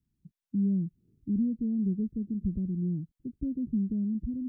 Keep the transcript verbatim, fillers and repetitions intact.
이어 우리에 대한 노골적인 도발이며 흑백을 경고하는 팔 인